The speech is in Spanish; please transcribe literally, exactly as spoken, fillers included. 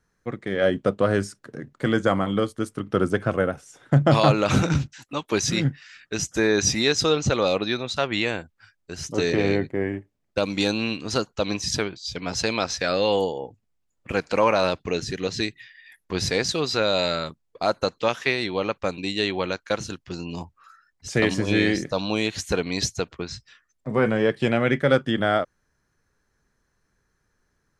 porque hay tatuajes que que les llaman los destructores de carreras. Hola. No, pues sí. Este, sí, eso del Salvador yo no sabía. Ok, Este, ok. también, o sea, también sí se, se me hace demasiado retrógrada, por decirlo así. Pues eso, o sea, ah, tatuaje igual a pandilla, igual a cárcel, pues no. Está Sí, sí, muy, sí. está muy extremista, pues. Bueno, y aquí en América Latina